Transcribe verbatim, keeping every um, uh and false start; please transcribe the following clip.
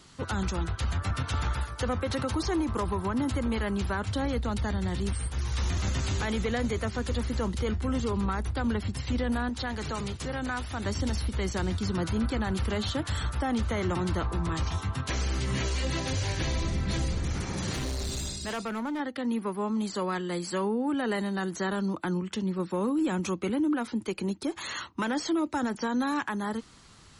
andro any tapapetraka kosa ny baovavoany ny teny merany varotra eto Antananarivo. Any ivelany dia tafakatra fito amby telopolo ireo maty tamin'ilay fitifirana nitranga tao amin'ny toerana fandraisana sy fitaizana ankizy madinika na ny crèche tany Thaïlande au Mali. Marabanao manaraka ny vaovao amin'izao alina izao, lalaina naljara no anolotra ny vaovao i Andro Belany amin'ny lafiny teknika, manasanao panajana anaraka